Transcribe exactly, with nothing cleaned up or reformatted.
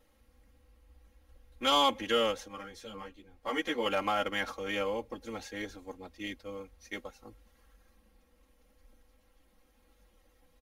No, piró, se me organizó la máquina. Para mí te como la madre media jodida vos, por temas de eso, formatía y todo, sigue pasando.